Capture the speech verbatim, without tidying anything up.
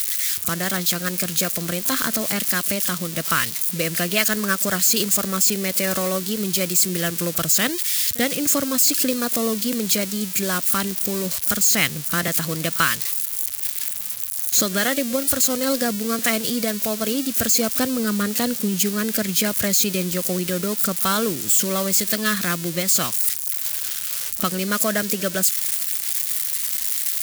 pada rancangan kerja pemerintah atau R K P tahun depan. B M K G akan mengakurasi informasi meteorologi menjadi sembilan puluh persen dan informasi klimatologi menjadi delapan puluh persen pada tahun depan. Saudara, ribuan personel gabungan T N I dan Polri dipersiapkan mengamankan kunjungan kerja Presiden Joko Widodo ke Palu, Sulawesi Tengah, Rabu besok. Panglima Kodam tiga belas